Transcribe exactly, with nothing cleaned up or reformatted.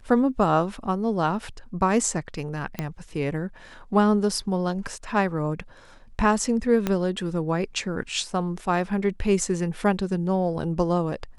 From above, on the left, bisecting that amphitheater, wound the Smolensk high road, passing through a village with a white church some five hundred paces in front of the knoll and below it.